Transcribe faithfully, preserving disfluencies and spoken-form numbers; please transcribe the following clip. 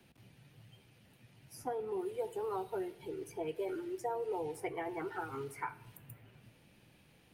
細妹約左我去坪輋嘅五洲路食晏飲下午茶